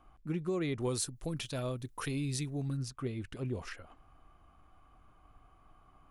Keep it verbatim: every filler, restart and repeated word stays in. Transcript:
Grigory it was who pointed out the crazy woman's grave to Alyosha.